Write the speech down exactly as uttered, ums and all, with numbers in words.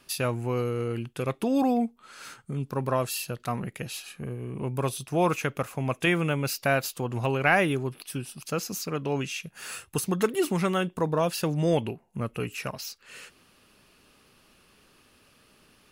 в літературу, він пробрався там якесь образотворче, перформативне мистецтво, от в галереї, от цю, в це середовище. Постмодернізм вже навіть пробрався в моду на той час.